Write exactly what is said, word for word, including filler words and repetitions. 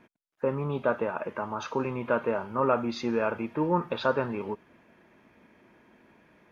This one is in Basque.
Feminitatea eta maskulinitatea nola bizi behar ditugun esaten digute.